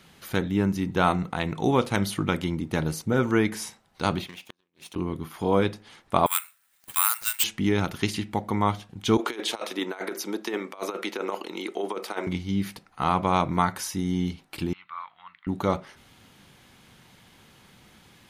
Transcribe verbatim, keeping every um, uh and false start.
verlieren sie dann einen Overtime-Thriller gegen die Dallas Mavericks. Da habe ich mich persönlich drüber gefreut. War aber ein Wahnsinnsspiel, hat richtig Bock gemacht. Jokic hatte die Nuggets mit dem Buzzerbeater noch in die Overtime gehievt, aber Maxi, Kleber und Luka